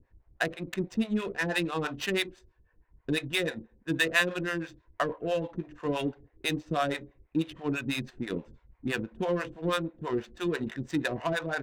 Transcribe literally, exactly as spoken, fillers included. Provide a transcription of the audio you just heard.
I can continue adding on shapes. And again, the diameters are all controlled inside each one of these fields. You have the torus one, torus two, and you can see they're highlighted